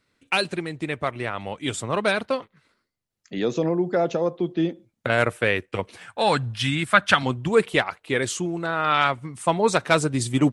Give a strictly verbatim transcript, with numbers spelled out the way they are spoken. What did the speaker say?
Altrimenti ne parliamo. Io sono Roberto. Io sono Luca, ciao a tutti. Perfetto. Oggi facciamo due chiacchiere su una famosa casa di sviluppo